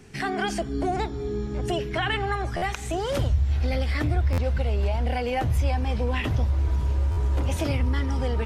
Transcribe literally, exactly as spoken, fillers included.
Alejandro se pudo fijar en una mujer así. El Alejandro que yo creía en realidad se llama Eduardo. Es el hermano del